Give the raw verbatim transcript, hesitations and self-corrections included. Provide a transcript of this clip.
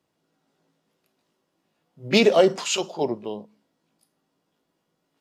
Bir ay pusu kurdu.